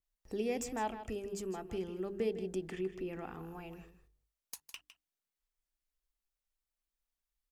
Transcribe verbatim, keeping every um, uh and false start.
Liet mar piny Jumapil nobedi digri piero ang'wen.